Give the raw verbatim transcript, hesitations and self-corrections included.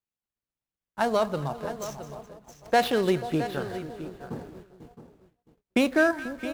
I love the Muppets, especially Beaker. Beaker